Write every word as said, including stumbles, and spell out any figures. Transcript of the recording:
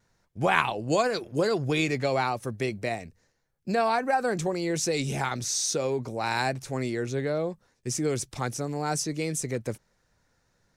Wow, what a, what a way to go out for Big Ben. No, I'd rather in twenty years say, yeah, I'm so glad twenty years ago the Steelers punted on the last two games to get the